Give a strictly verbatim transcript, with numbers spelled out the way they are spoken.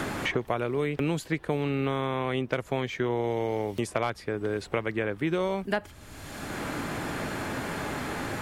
și pe ale lui. Nu strică un uh, interfon și o instalație de supraveghere video. Da.